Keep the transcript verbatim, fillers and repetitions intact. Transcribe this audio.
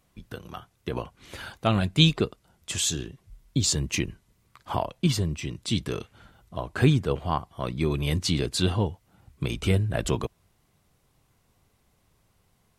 比等嘛，对吧？当然，第一个就是益生菌。好，益生菌记得哦，可以的话哦，有年纪了之后，每天来做个